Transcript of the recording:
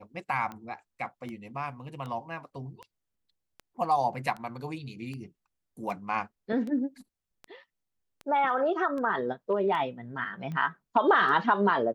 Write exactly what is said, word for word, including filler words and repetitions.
ไม่ตามละกลับไปอยู่ในบ้านมันก็จะมาร้องหน้าประตูพอเราออกไปจับมันมันก็วิ่งหนีไปที่อื่นกวนมากแมวนี่ทำหมันเหรอตัวใหญ่เหมือนหมาไหมคะเพราะหมาทำหมันเหรอ